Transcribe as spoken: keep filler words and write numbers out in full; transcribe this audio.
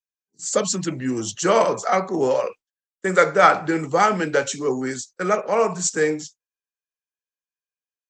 substance abuse, drugs, alcohol, things like that, the environment that you were with, a lot, all of these things